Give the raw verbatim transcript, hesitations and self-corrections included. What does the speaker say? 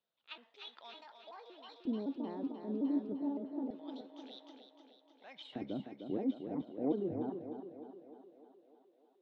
and click on the All-You-Need tab and you will get a morning treat. Thanks, thanks, thanks. All you have